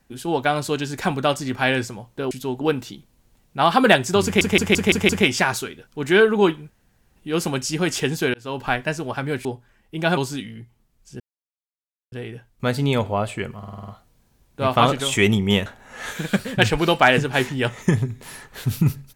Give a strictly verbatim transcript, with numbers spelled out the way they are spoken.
比如说我刚刚说就是看不到自己拍了什么的去做个问题，然后他们两只都是可以是可以是可以是可以是可以下水的。我觉得如果有什么机会潜水的时候拍，但是我还没有做，应该都是鱼之类的。蛮幸你有滑雪吗？对啊，滑雪就雪里面，那全部都白的是拍屁啊。